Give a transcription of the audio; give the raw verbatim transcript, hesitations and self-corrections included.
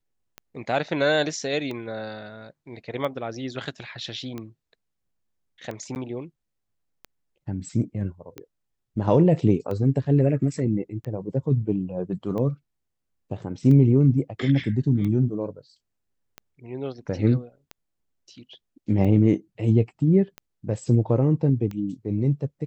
انت عارف ان انا لسه قاري ان ان كريم عبد العزيز واخد في الحشاشين خمسين مليون. خمسين يا نهار ابيض. ما هقول لك ليه، اصل انت خلي بالك مثلا ان انت لو بتاخد بال... بالدولار، ف خمسين مليون دي اكنك اديته مم. مليون دولار بس. مليون دولار ده كتير فاهم؟ قوي، كتير. ما هي هي كتير، بس مقارنة بال... بان انت